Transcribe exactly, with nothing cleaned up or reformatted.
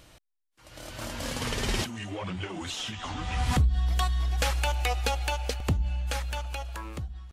Do you wanna know a secret?